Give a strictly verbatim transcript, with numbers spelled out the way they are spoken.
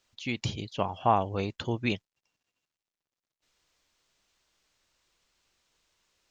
具体转化为突变。